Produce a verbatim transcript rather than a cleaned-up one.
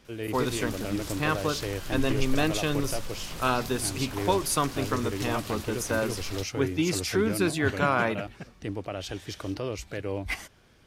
for the Strength of Youth pamphlet, and then he mentions uh, this, he quotes something from the pamphlet that says, with these truths as your guide,